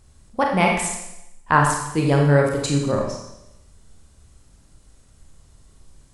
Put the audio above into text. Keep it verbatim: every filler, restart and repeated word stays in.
"What next?" asked the younger of the two girls.